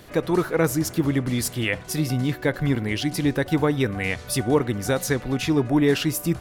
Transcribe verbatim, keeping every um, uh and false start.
которых разыскивали близкие. Среди них как мирные жители, так и военные. Всего организация получила более шести